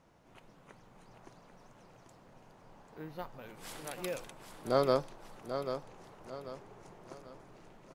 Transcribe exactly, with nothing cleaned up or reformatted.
Who's that move? Is that you? No, no. No, no. No, no. No, no.